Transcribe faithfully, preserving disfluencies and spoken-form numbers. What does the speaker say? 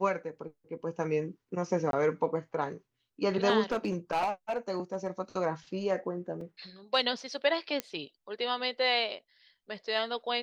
fuerte, porque pues también, no sé, se va a ver un poco extraño. ¿Y a ti te Claro. gusta pintar? ¿Te gusta hacer fotografía? Cuéntame. Bueno, si supieras que sí, últimamente me estoy dando cuenta